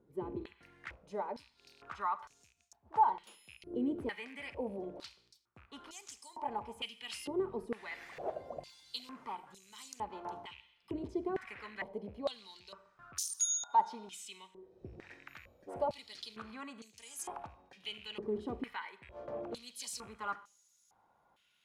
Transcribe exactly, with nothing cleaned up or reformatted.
Zabili. Drag. Drop. Buoni. Inizia a vendere ovunque. I clienti comprano che sia di persona o sul web. E non perdi mai una vendita. Con il checkout che converte di più al mondo. Facilissimo. Scopri perché milioni di imprese vendono con Shopify. Inizia subito la...